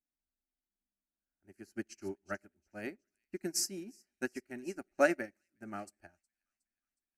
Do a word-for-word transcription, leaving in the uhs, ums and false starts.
And if you switch to record and play, you can see that you can either play back the mouse path